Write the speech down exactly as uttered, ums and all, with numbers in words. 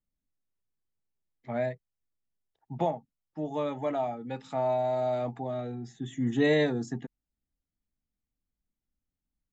Ouais. Bon, pour euh, voilà, mettre un point à ce sujet, euh, c'est